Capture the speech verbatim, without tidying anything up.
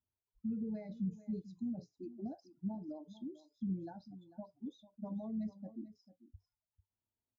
Produeix uns fruits comestibles molt dolços, similars als cocos, però molt més petits.